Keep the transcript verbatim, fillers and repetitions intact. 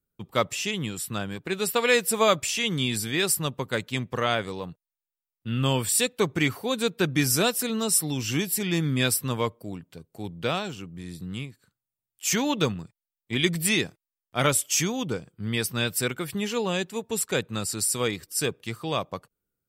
К общению с нами предоставляется вообще неизвестно по каким правилам. Но все, кто приходят, обязательно служители местного культа. Куда же без них? Чудо мы? Или где? А раз чудо, местная церковь не желает выпускать нас из своих цепких лапок.